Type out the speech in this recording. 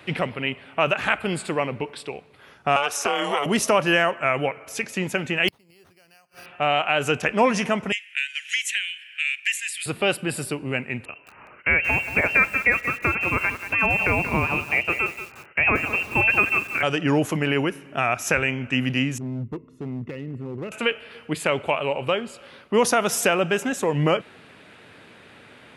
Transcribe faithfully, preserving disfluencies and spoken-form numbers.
company uh, that happens to run a bookstore. Uh, so uh, we started out, uh, what, sixteen, seventeen, eighteen years ago now, uh, as a technology company, and the retail uh, business was the first business that we went into. Uh, that you're all familiar with, uh, selling D V Ds and books and games and all the rest of it. We sell quite a lot of those. We also have a seller business or a merch.